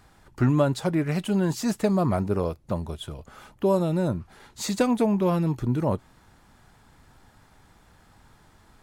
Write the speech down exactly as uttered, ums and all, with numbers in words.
불만 처리를 해주는 시스템만 만들었던 거죠. 또 하나는 시장 정도 하는 분들은